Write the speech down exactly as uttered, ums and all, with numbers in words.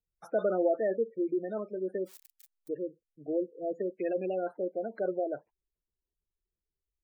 रास्ता बना हुआ था ऐसे थ्री डी में ना, मतलब जैसे जैसे गोल ऐसे टेढ़ा मेढ़ा रास्ता होता है ना, कर्व वाला,